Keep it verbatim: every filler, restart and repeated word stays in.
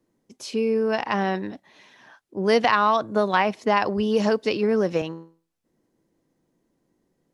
to um, live out the life that we hope that you're living.